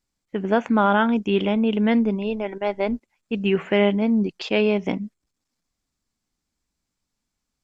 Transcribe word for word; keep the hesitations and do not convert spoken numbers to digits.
Tebda tmeɣra i d-yellan ilmend n yinelmaden i d-yufranen deg yikayaden.